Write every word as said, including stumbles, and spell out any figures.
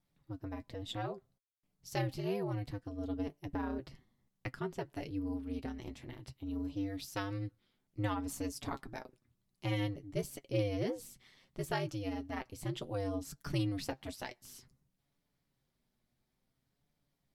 Welcome back to the show. So today I want to talk a little bit about a concept that you will read on the internet and you will hear some novices talk about. And this is this idea that essential oils clean receptor sites.